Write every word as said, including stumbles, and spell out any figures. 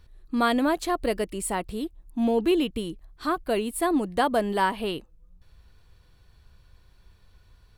मानवाच्या प्रगतीसाठी मोबिलिटी हा कळीचा मुद्दा बनला आहे.